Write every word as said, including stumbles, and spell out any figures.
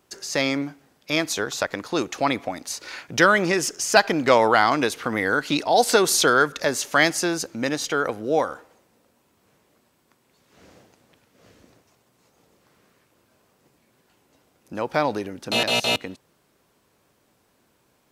Same answer, second clue, twenty points. During his second go-around as premier, he also served as France's Minister of War. No penalty to, to miss. You can